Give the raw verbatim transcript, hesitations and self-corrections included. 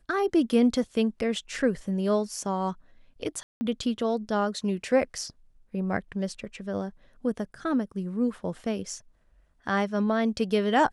I begin to think there's truth in the old saw. It's hard to teach old dogs new tricks, remarked Mister Travilla, with a comically rueful face. I've a mind to give it up,